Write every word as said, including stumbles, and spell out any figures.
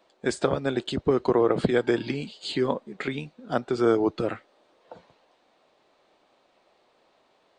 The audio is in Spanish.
Estaba en el equipo de coreografía de Lee Hyo-ri antes de debutar.